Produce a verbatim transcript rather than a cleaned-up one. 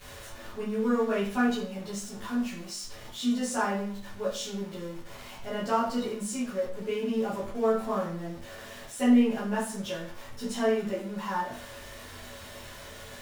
When you were away fighting in distant countries, she decided what she would do and adopted in secret the baby of a poor quarryman, sending a messenger to tell you that you had